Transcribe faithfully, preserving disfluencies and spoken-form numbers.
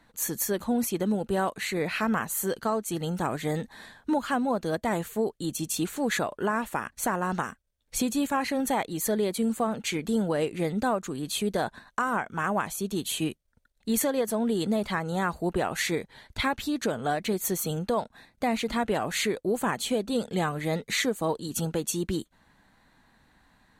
此次空袭的目标是哈马斯高级领导人穆罕默德·戴夫以及其副手拉法·萨拉马。袭击发生在以色列军方指定为人道主义区的阿尔马瓦西地区。以色列总理内塔尼亚胡表示，他批准了这次行动，但是他表示无法确定两人是否已经被击毙。